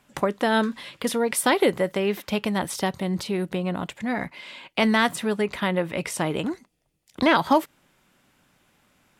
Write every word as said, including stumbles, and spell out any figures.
support them because we're excited that they've taken that step into being an entrepreneur. And that's really kind of exciting. Now, hopefully,